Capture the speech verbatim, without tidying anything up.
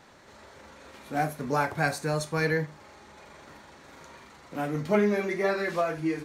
So that's the black pastel spider. And I've been putting them together, but he has